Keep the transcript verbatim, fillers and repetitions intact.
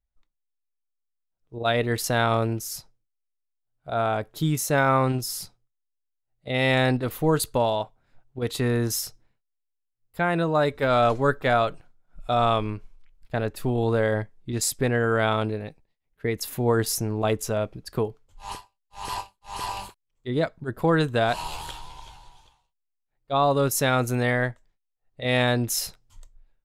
lighter sounds, uh, key sounds, and a force ball, which is kind of like a workout um, kind of tool there. You just spin it around and it creates force and lights up. It's cool. Yep, recorded that. Got all those sounds in there. And